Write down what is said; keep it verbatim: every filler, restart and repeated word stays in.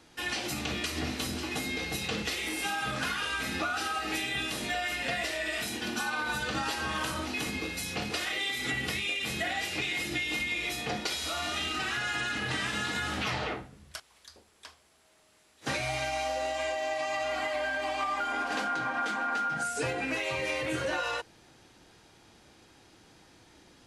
Sing me